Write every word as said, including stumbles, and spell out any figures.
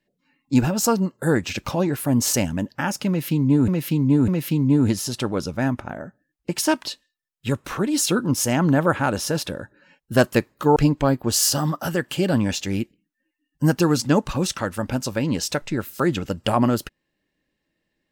You have a sudden urge to call your friend Sam and ask him if he knew him if he knew him if he knew his sister was a vampire. Except you're pretty certain Sam never had a sister, that the girl pink bike was some other kid on your street, and that there was no postcard from Pennsylvania stuck to your fridge with a Domino's.